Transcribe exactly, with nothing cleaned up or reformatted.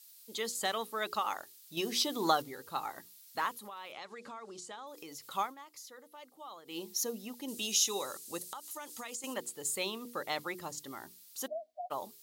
Just settle for a car. You should love your car. That's why every car we sell is CarMax certified quality, so you can be sure with upfront pricing that's the same for every customer. So don't settle.